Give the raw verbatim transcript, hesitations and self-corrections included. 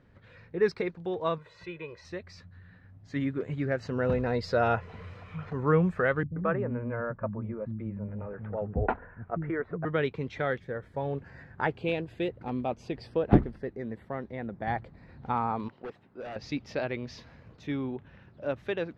It is capable of seating six, so you you have some really nice uh, room for everybody, and then there are a couple U S Bs and another twelve volt up here, so everybody can charge their phone. I can fit, I'm about six foot, I can fit in the front and the back um, with uh, seat settings to uh, fit a